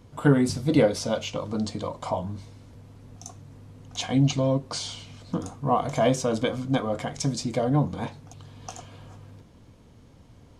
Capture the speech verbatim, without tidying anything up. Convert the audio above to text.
Queries for video search dot ubuntu dot com. Change logs. Right, okay, so there's a bit of network activity going on there.